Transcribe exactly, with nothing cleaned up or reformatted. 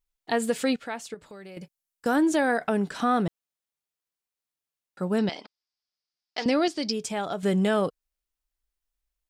As the Free Press reported, guns are uncommon for women. And there was the detail of the note